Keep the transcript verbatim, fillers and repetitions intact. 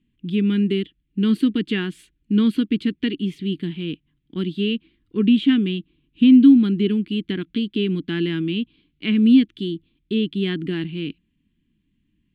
یہ مندر نو سو پچاس نو سو پچہتر عیسوی کا ہے اور یہ اڈیشہ میں ہندو مندروں کی ترقی کے مطالعہ میں اہمیت کی ایک یادگار ہے۔